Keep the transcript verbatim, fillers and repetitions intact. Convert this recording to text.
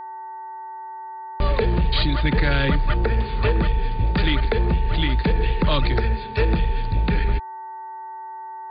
Shinsekai. Click, click, okay.